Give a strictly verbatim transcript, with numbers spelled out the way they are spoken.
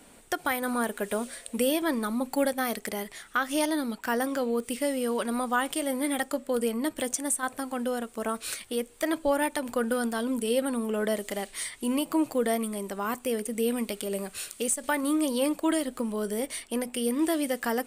பயணமாக இருக்கட்டும், தேவன் நம்ம கூட தான் இருக்கிறார். ஆகையால் நம்ம கலங்கவோ திகவையோ, நம்ம வாழ்க்கையில் என்ன நடக்க போகுது, என்ன பிரச்சனை சாத்தான் கொண்டு வர போகிறோம், எத்தனை போராட்டம் கொண்டு வந்தாலும் தேவன் உங்களோட இருக்கிறார். இன்றைக்கும் கூட நீங்கள் இந்த வார்த்தையை வைத்து தேவன்கிட்ட கேளுங்க. ஏசப்பா, நீங்கள் என் கூட இருக்கும்போது எனக்கு எந்த வித கலக்கம்